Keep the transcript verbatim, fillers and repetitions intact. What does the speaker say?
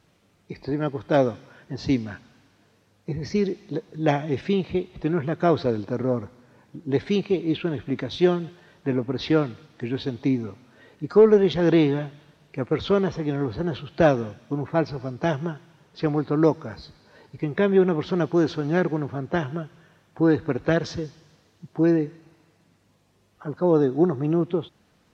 Estoy acostado encima. Es decir, la, la esfinge este no es la causa del terror. La esfinge es una explicación de la opresión que yo he sentido. Y Coleridge agrega que a personas a quienes los han asustado con un falso fantasma se han vuelto locas. Y que en cambio una persona puede soñar con un fantasma, puede despertarse, puede, al cabo de unos minutos,